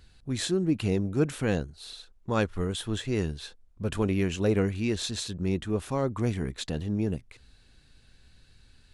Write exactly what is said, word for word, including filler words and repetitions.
We soon became good friends. My purse was his, but twenty years later he assisted me to a far greater extent in Munich.